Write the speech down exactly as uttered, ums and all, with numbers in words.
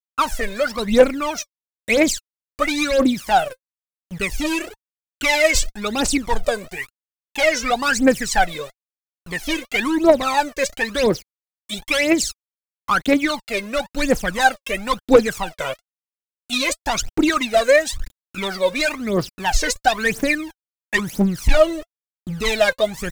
hacen los gobiernos es priorizar, decir qué es lo más importante, qué es lo más necesario, decir que el uno va antes que el dos y qué es aquello que no puede fallar, que no puede faltar. Y estas prioridades los gobiernos las establecen en función de la concepción